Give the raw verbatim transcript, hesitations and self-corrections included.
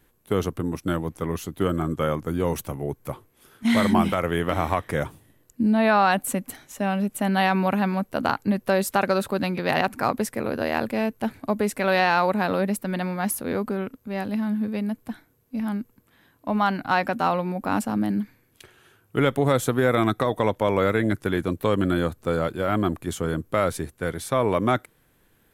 työsopimusneuvotteluissa työnantajalta joustavuutta varmaan tarvii vähän hakea. No joo, että sit, se on sitten sen ajan murhe, mutta tota, nyt olisi tarkoitus kuitenkin vielä jatkaa opiskeluita jälkeen, että opiskeluja ja urheilun yhdistäminen mun mielestä sujuu kyllä vielä ihan hyvin, että ihan oman aikataulun mukaan saa mennä. Yle Puheessa vieraana Kaukalopallo- ja Ringettiliiton toiminnanjohtaja ja M M-kisojen pääsihteeri Salla Mäki.